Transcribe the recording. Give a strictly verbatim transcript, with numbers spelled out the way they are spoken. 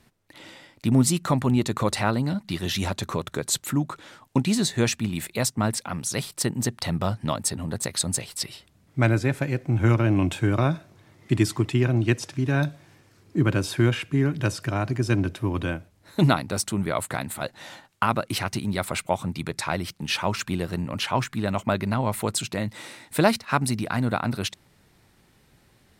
Die Musik komponierte Kurt Herrlinger, die Regie hatte Kurt Götz Pflug und dieses Hörspiel lief erstmals am sechzehnten September neunzehnhundertsechsundsechzig. Meine sehr verehrten Hörerinnen und Hörer, wir diskutieren jetzt wieder über das Hörspiel, das gerade gesendet wurde. Nein, das tun wir auf keinen Fall. Aber ich hatte Ihnen ja versprochen, die beteiligten Schauspielerinnen und Schauspieler noch mal genauer vorzustellen. Vielleicht haben Sie die ein oder andere St-